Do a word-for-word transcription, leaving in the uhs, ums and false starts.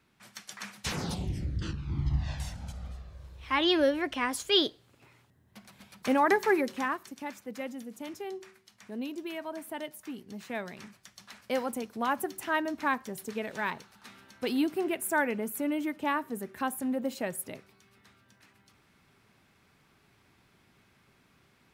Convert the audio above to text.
How do you move your calf's feet? In order for your calf to catch the judge's attention, you'll need to be able to set its feet in the show ring. It will take lots of time and practice to get it right, but you can get started as soon as your calf is accustomed to the show stick.